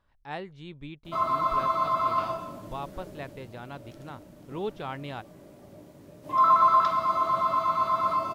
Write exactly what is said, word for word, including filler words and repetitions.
L G B T Q plus हक्कें दा वापस लैते जाना दिक्खना रोह् चाढ़ने आह्‌ला ऐ।